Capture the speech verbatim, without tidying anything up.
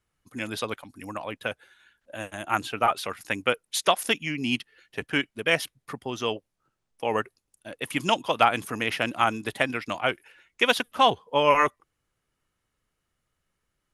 company or this other company. We're not allowed to uh, answer that sort of thing. But stuff that you need to put the best proposal forward, uh, if you've not got that information and the tender's not out, give us a call or